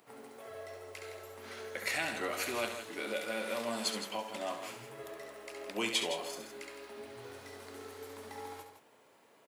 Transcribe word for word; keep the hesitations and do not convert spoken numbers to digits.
A kangaroo, I feel like that, that, that one has been popping up way too often.